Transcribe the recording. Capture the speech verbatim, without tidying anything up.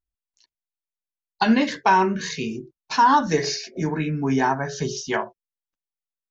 Yn eich barn chi, pa ddull yw'r un mwyaf effeithiol?